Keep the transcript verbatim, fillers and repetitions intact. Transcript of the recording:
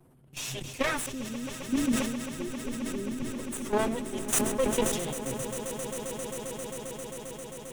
She carefully removed from its packaging.